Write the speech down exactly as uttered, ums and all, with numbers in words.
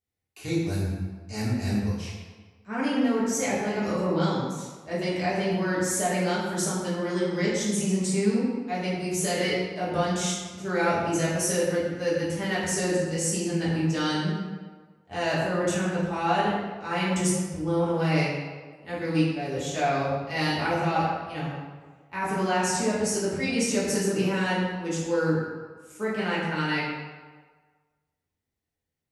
Caitlin M. M. Bush. I don't even know what to say. I feel like I'm overwhelmed. I think I think we're setting up for something really rich in season two. I think we've said it a bunch throughout these episodes, for the, the ten episodes of this season that we've done uh, for Return of the Pod. I am just blown away every week by this show. And I thought, you know, after the last two episodes, the previous two episodes that we had, which were freaking iconic,